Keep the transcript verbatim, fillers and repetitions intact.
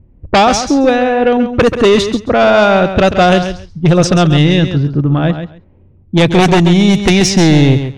Passo era um pretexto para tratar de relacionamentos e tudo mais. E a Cleideni tem esse,